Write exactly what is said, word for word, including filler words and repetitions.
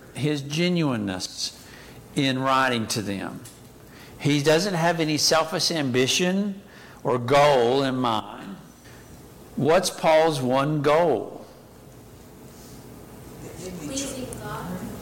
his genuineness in writing to them. He doesn't have any selfish ambition or goal in mind. What's Paul's one goal? Pleasing God.